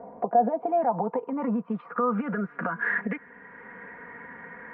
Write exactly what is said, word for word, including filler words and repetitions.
Показатели работы энергетического ведомства.